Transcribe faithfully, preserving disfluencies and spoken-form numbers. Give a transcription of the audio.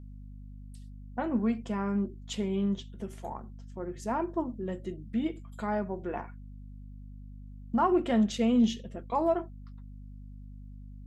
And we can change the font. For example, let it be Kaivo black. Now we can change the color